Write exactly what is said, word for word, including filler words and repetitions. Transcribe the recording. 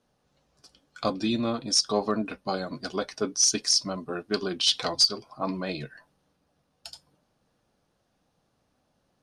Adena is governed by an elected six-member village council and mayor.